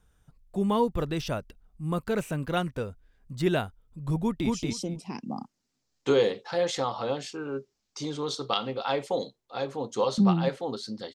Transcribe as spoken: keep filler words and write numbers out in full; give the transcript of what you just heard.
कुमाऊ प्रदेशात मकर संक्रांत, जिला Ghuguti 生产嘛。对，他要想好像是听说是把那个 iPhone，iPhone 主要是把 iPhone 的生产